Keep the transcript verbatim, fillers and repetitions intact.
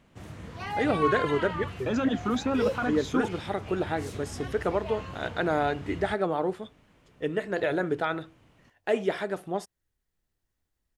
ايوه هو ده هو ده بيفرق. اذا الفلوس هي اللي بتحرك هي الفلوس السوق. بتحرك كل حاجه، بس الفكره برضو انا دي, دي حاجه معروفه، ان احنا الاعلام بتاعنا اي حاجه في مصر